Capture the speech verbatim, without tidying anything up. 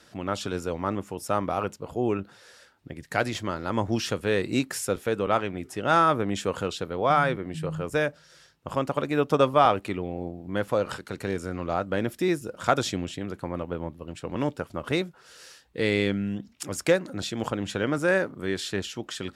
תמונה של איזה אומן מפורסם בארץ בחול, נגיד קדישמן, למה הוא שווה X אלפי דולרים ליצירה, ומישהו אחר שווה Y, ומישהו אחר זה. נכון, אתה יכול להגיד אותו דבר, כאילו, מאיפה הערך הכלכלי הזה נולד? ב-אן אף טי, אחד השימושים, זה כמובן הרבה מאוד דברים של אומנות, תכף נרחיב. אז כן, אנשים מוכנים לשלם על זה, ויש שוק של